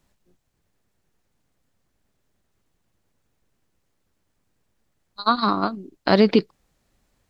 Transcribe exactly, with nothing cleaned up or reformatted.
हाँ हाँ। अरे